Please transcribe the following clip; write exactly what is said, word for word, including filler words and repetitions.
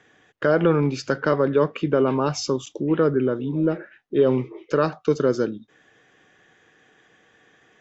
Carlo non distaccava gli occhi dalla massa oscura della villa e a un tratto trasalì.